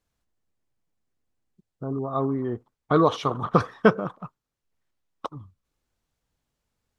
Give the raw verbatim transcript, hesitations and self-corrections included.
حلوة قوي. حلوة الشربات.